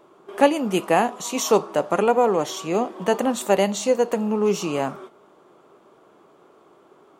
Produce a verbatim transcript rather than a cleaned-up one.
Cal indicar si s'opta per l'avaluació de transferència de tecnologia.